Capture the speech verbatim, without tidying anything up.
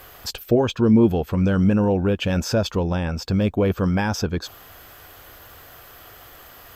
forced removal from their mineral-rich ancestral lands to make way for massive expansion.